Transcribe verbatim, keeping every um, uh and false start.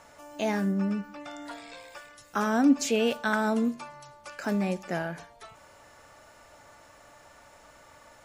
and arm J-arm connector.